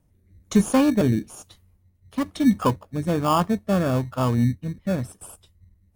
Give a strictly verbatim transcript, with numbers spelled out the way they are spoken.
To say the least, Captain Cook was a rather thoroughgoing empiricist.